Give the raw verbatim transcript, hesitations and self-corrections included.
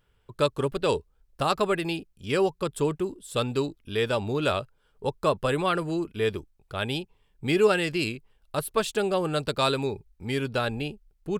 ఒక్క కృపతో తాకబడని ఏ ఒక్క చోటు, సందు లేదా మూల ఒక్క పరమాణువు లేదు కానీ మీరు అనేది అస్పష్టంగా ఉన్నంత కాలము మీరు దాన్ని పూర్తి